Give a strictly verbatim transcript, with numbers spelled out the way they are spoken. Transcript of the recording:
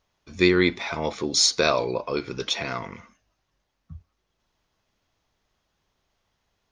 Very powerful spell over the town.